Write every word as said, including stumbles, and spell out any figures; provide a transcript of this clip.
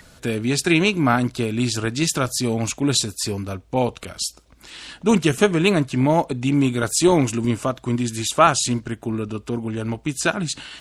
via streaming, ma anche le registrazioni con le sezioni dal podcast. Dunque, fevelin anche mo di immigrazione, lo vi fatto quindi disfa sempre con il dottor Guglielmo Pizzalis,